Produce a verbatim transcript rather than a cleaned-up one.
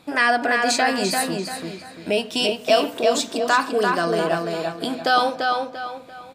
nada para deixar isso. Meio que é o Toji que tá ruim, galera. Então,